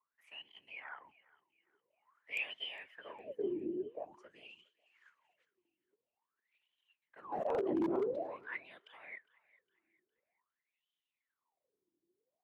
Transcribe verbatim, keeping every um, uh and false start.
sun and the earth. They are there for the me. The Lord is working on your part.